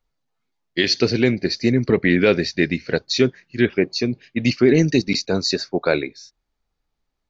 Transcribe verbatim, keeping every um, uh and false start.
Estas lentes tienen propiedades de difracción y reflexión y diferentes distancias focales.